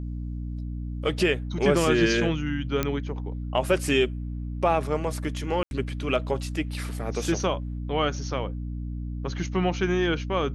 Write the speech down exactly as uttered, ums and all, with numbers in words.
Ok, Tout est ouais, dans la gestion c'est... du, de la nourriture, quoi. En fait, c'est pas vraiment ce que tu manges, mais plutôt la quantité qu'il faut faire C'est attention. ça. Ouais, c'est ça, ouais. Parce que je peux m'enchaîner, euh, je sais pas,